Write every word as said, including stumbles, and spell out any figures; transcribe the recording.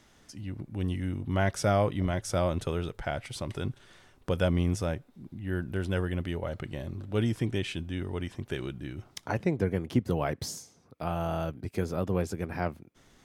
You when you max out, you max out until there's a patch or something, but that means like you're there's never going to be a wipe again. What do you think they should do, or what do you think they would do? I think they're going to keep the wipes uh, because otherwise they're going to have